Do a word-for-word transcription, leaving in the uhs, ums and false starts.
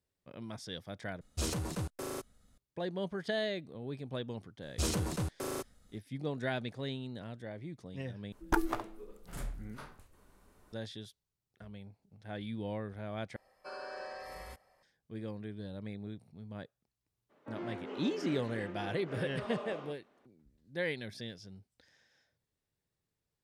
myself. I try to play bumper tag. Well, we can play bumper tag. If you're going to drive me clean, I'll drive you clean. Yeah. I mean, mm-hmm. that's just, I mean, how you are, how I try. We're going to do that. I mean, we we might not make it easy on everybody, but yeah. but there ain't no sense in